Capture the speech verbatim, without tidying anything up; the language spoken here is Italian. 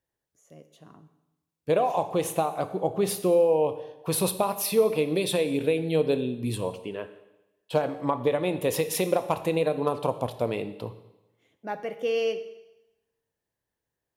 Sì, ciao. Però ho, questa, ho questo, questo spazio che invece è il regno del disordine. Cioè, ma veramente se, sembra appartenere ad un altro appartamento. Ma perché